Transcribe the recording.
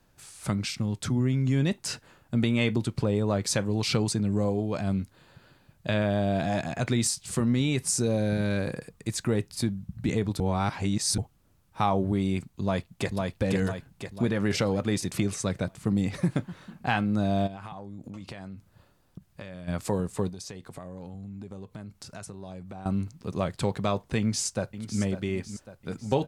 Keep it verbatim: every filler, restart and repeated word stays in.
functional touring unit and being able to play like several shows in a row. And uh, at least for me, it's uh, it's great to be able to uh, how we like get like better get, like, get, like, with every show. At least it feels like that for me. And uh, how we can. Uh, for for the sake of our own development as a live band, like talk about things that things maybe that that both